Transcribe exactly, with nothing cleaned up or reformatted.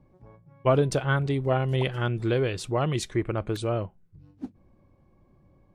Well done to Andy, Wormy and Lewis. Wormy's creeping up as well.